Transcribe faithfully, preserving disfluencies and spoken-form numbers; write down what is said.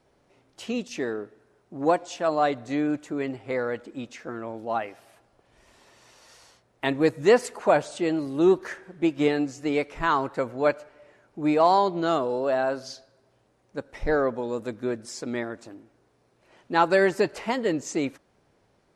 "Teacher, what shall I do to inherit eternal life?" And with this question, Luke begins the account of what we all know as the parable of the Good Samaritan. Now, there is a tendency